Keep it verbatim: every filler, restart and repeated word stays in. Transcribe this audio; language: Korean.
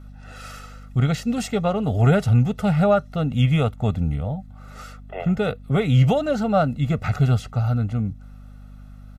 우리가 신도시 개발은 오래전부터 해왔던 일이었거든요. 네. 그런데 왜 이번에서만 이게 밝혀졌을까 하는 좀